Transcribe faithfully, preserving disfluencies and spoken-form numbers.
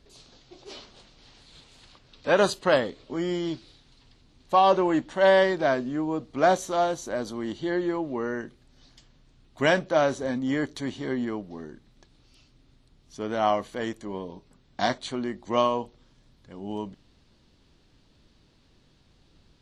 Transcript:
Let us pray. We, Father, we pray that you would bless us as we hear your word. Grant us an ear to hear your word, so that our faith will actually grow, that we will